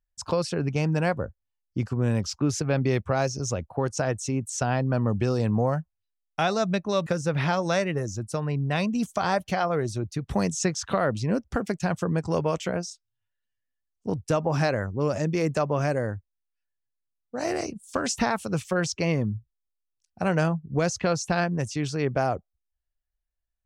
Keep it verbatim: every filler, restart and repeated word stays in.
It's closer to the game than ever. You can win exclusive N B A prizes like courtside seats, signed memorabilia, and more. I love Michelob because of how light it is. It's only ninety-five calories with two point six carbs. You know what the perfect time for Michelob Ultra is? A little doubleheader, a little N B A doubleheader. Right? First half of the first game. I don't know. West Coast time, that's usually about